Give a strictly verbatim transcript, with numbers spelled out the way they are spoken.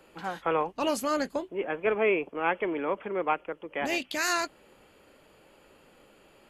हाँ hello hello अस्सलाम वालेकुम जी असगर भाई, मैं आके मिलो फिर मैं बात कर तू क्या नहीं है? क्या